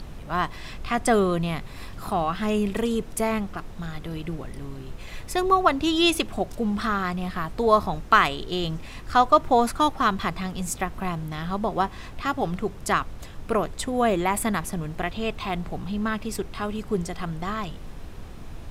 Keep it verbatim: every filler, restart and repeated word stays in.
ว่าถ้าเจอเนี่ยขอให้รีบแจ้งกลับมาโดยด่วนเลยซึ่งเมื่อวันที่ยี่สิบหกกุมภาเนี่ยค่ะตัวของป่ายเองเขาก็โพสต์ข้อความผ่านทาง Instagram นะเขาบอกว่าถ้าผมถูกจับโปรดช่วยและสนับสนุนประเทศแทนผมให้มากที่สุดเท่าที่คุณจะทำได้